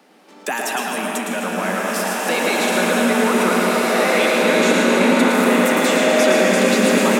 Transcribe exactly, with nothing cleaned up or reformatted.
That's how they do better wireless. They make sure that they work.